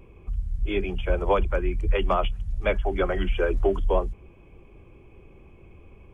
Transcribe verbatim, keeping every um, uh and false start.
érintsen, vagy pedig egymást megfogja, megüsse egy boxban.